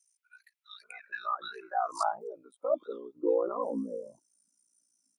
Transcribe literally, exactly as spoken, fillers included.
I could not get it out of my head. The stuff that was going on there.